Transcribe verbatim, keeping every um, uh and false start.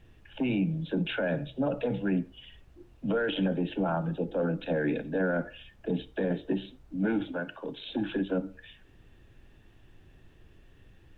themes and trends. Not every version of Islam is authoritarian. There are there's, there's this movement called Sufism,